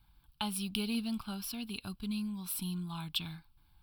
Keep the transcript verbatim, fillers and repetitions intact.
As you get even closer, the opening will seem larger.